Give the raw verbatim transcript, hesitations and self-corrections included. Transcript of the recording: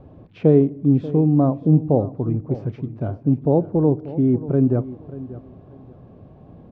C'è insomma un popolo in questa città, un popolo che prende a